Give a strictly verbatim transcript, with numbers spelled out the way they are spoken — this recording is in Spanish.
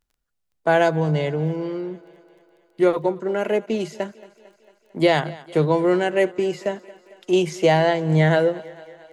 para poner un... Yo compré una repisa, ya, yo compré una repisa y se ha dañado